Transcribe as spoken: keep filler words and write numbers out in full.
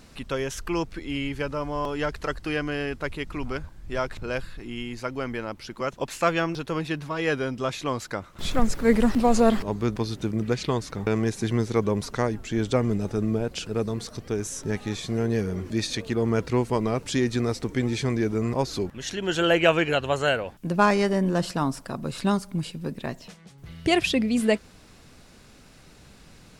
To jest klub i wiadomo, jak traktujemy takie kluby, jak Lech i Zagłębie na przykład. Obstawiam, że to będzie dwa jeden dla Śląska. Śląsk wygra dwa zero. Oby pozytywny dla Śląska. My jesteśmy z Radomska i przyjeżdżamy na ten mecz. Radomsko to jest jakieś, no nie wiem, dwieście kilometrów ponad. Przyjedzie na sto pięćdziesiąt jeden osób. Myślimy, że Legia wygra dwa zero. dwa jeden dla Śląska, bo Śląsk musi wygrać. Pierwszy gwizdek